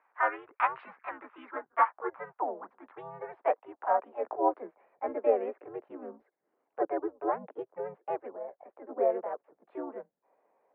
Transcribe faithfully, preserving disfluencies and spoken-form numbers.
hurried, anxious embassies went backwards and forwards between the respective party headquarters and the various committee rooms, but there was blank ignorance everywhere as to the whereabouts of the children.